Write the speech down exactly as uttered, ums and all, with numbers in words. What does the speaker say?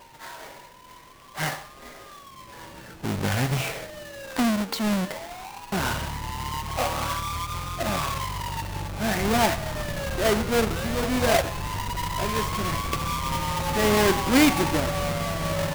We ready? I need a drink. Alright, yeah. Yeah, you go, you go do that. I'm just gonna stay here and breathe to death.